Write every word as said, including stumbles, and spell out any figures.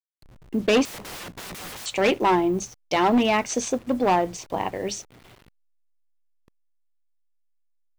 basically straight lines down the axis of the blood splatters